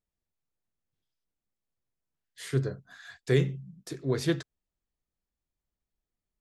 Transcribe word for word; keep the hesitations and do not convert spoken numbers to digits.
是的，等于这我其实